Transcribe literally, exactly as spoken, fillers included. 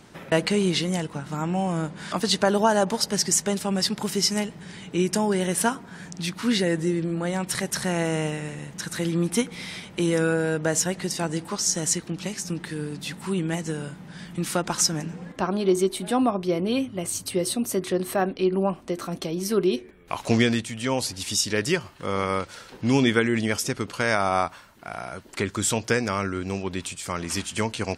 L'accueil est génial, quoi. Vraiment. Euh... En fait, j'ai pas le droit à la bourse parce que c'est pas une formation professionnelle. Et étant au R S A, du coup, j'ai des moyens très très très très limités. Et euh, bah, c'est vrai que de faire des courses, c'est assez complexe. Donc, euh, du coup, ils m'aident euh, une fois par semaine. Parmi les étudiants morbihanais, la situation de cette jeune femme est loin d'être un cas isolé. Alors, combien d'étudiants, c'est difficile à dire. Euh, nous, on évalue l'université à peu près à, à quelques centaines, hein, le nombre d'étudiants, enfin les étudiants qui rencontrent.